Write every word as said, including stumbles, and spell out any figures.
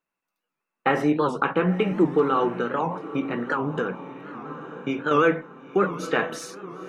As he was attempting to pull out the rock he encountered, he heard footsteps.